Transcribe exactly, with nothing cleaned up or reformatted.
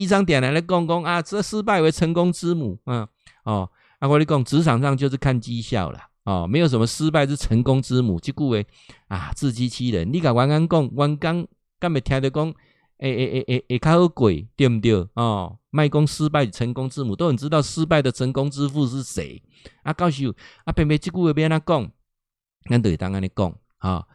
一章点来的讲讲啊，这失败为成功之母，嗯哦，啊我跟你讲，职场上就是看绩效啦，哦，没有什么失败是成功之母，这句话啊自欺欺人。你甲员工讲，员工敢会听得讲，会会会会会较好过，对不对？哦，卖讲失败成功之母，都很知道失败的成功之父是谁。啊，教授啊，偏偏这句话要安怎讲？咱就会当安尼讲，啊、哦，